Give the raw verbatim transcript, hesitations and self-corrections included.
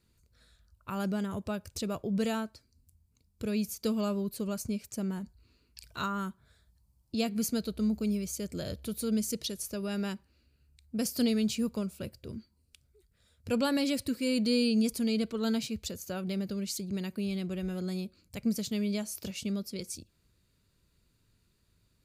alebo naopak třeba ubrat, projít si to hlavou, co vlastně chceme a jak bychom to tomu koni vysvětlili, to, co my si představujeme bez to nejmenšího konfliktu. Problém je, že v tu chvíli, kdy něco nejde podle našich představ, dejme tomu, když sedíme na koni, nebudeme vedle ní, tak my začneme dělat strašně moc věcí.